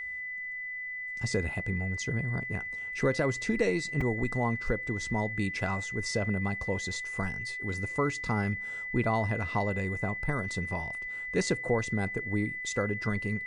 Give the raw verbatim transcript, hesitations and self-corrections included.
I said a happy moment survey, right? Yeah. She writes, I was two days into a week-long trip to a small beach house with seven of my closest friends. It was the first time we'd all had a holiday without parents involved. This, of course, meant that we started drinking